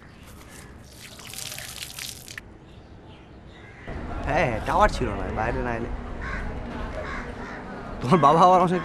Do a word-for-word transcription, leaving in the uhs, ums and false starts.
হ্যাঁ টাওয়ার ছিল না বাইরে না এলে তোমার বাবা আবার